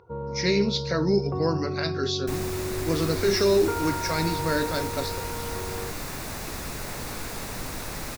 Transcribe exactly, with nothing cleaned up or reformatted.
James Carew O'Gorman Anderson was an official with Chinese Maritime Customs.